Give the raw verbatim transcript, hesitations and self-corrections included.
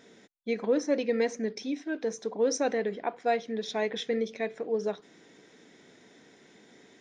Je größer die gemessene Tiefe, desto größer der durch abweichende Schallgeschwindigkeit verursachte